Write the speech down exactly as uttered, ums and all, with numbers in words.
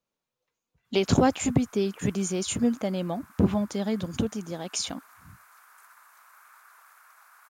Les trois tubes étaient utilisés simultanément, pouvant tirer dans toutes les directions.